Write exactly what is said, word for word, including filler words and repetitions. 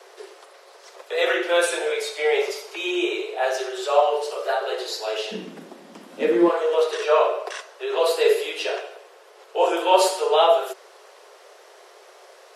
For every person who experienced fear as a result of that legislation, everyone who lost a job, who lost their future, or who lost the love of